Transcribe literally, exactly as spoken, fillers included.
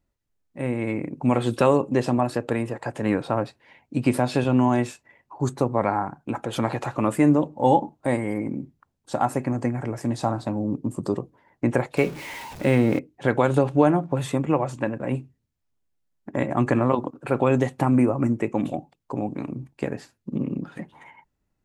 eh, como resultado de esas malas experiencias que has tenido, ¿sabes? Y quizás eso no es justo para las personas que estás conociendo o, eh, o sea, hace que no tengas relaciones sanas en un, un futuro. Mientras que eh, recuerdos buenos, pues siempre lo vas a tener ahí, eh, aunque no lo recuerdes tan vivamente como, como quieres. Mm, No sé.